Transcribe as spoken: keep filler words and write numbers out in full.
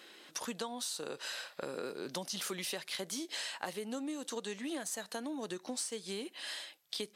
Prudence, euh, dont il faut lui faire crédit, avait nommé autour de lui un certain nombre de conseillers qui